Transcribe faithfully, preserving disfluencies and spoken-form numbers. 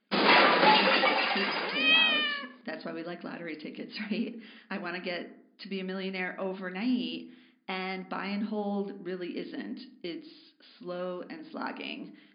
It's too loud. That's why we like lottery tickets, right? I want to get to be a millionaire overnight, and buy and hold really isn't. It's slow and slogging.